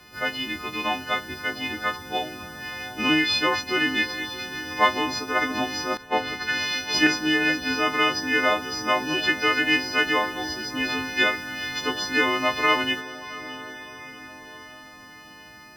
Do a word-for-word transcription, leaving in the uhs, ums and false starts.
Ходили по дурам, так и ходили, как волны. Ну и все, что ли, медведь? Вагон содрогнулся от хохота. Все смеялись безобразно и радостно, а внучек даже весь задергался снизу вверх, чтоб слева направо не